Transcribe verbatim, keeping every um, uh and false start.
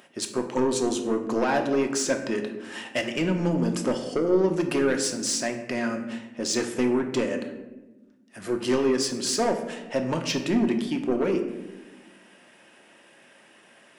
His proposals were gladly accepted, and in a moment the whole of the garrison sank down as if they were dead, and Virgilius himself had much ado to keep awake.